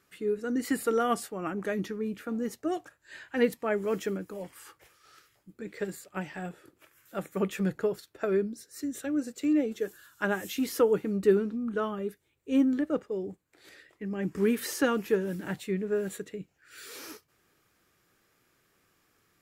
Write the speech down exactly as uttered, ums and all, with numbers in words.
a few of them. This is the last one I'm going to read from this book, and it's by Roger McGough, because I have of Roger McGough's poems since I was a teenager, and actually saw him doing them live in Liverpool in my brief sojourn at university.